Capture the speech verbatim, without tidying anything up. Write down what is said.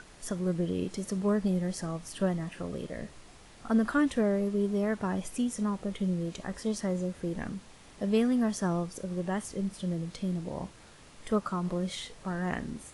of liberty to subordinate ourselves to a natural leader. On the contrary, we thereby seize an opportunity to exercise our freedom, availing ourselves of the best instrument obtainable to accomplish our ends.